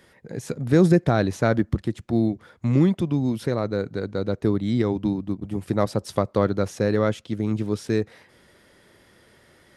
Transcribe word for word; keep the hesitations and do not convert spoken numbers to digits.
essa- ver os detalhes, sabe? Porque, tipo, muito do, sei lá, da, da, da- da teoria ou do, do- de um final satisfatório da série, eu acho que vem de você